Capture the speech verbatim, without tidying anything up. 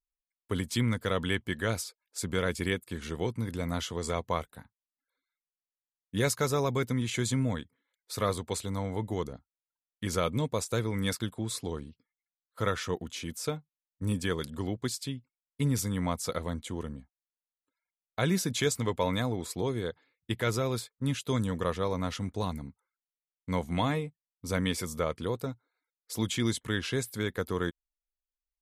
Полетим на корабле «Пегас» собирать редких животных для нашего зоопарка. Я сказал об этом еще зимой, сразу после Нового года, и заодно поставил несколько условий. Хорошо учиться, не делать глупостей и не заниматься авантюрами. Алиса честно выполняла условия, и, казалось, ничто не угрожало нашим планам. Но в мае, за месяц до отлета, случилось происшествие, которое